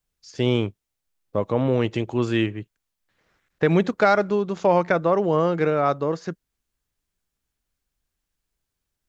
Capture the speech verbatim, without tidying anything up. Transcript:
Sim, tocam muito, inclusive. Tem muito cara do, do forró que adora o Angra, adora ser.